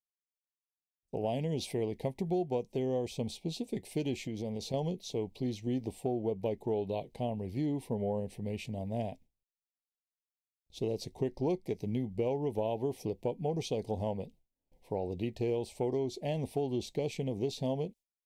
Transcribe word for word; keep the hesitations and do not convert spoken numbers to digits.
The liner is fairly comfortable, but there are some specific fit issues on this helmet, so please read the full web bike roll dot com review for more information on that. So that's a quick look at the new Bell Revolver flip-up motorcycle helmet. For all the details, photos, and the full discussion of this helmet,